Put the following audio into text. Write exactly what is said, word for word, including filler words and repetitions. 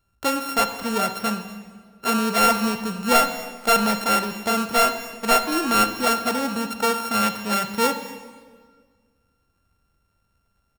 कई सक्रिय छन्। उनी राजनीतिज्ञ, कर्मचारी तन्त्र र यी माफियाहरू बीचको साँठगाँठ हो।